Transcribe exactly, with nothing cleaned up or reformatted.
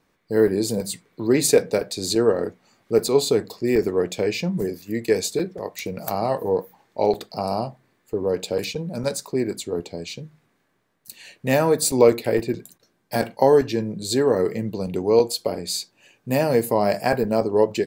There it is, and it's reset that to zero. Let's also clear the rotation with, you guessed it, Option R or Alt R for rotation, and that's cleared its rotation. Now it's located at origin zero in Blender World Space. Now if I add another object